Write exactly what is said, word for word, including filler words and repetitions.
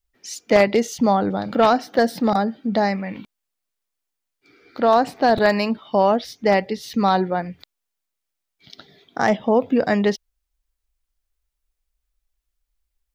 That is small one. Cross the small diamond. Cross the running horse. That is small one. I hope you understand.